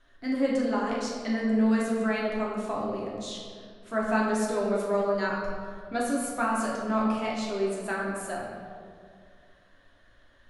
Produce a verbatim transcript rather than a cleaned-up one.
and her delight in the noise of rain upon the foliage, for a thunderstorm was rolling up. Missus Sparsit did not catch Louisa's answer.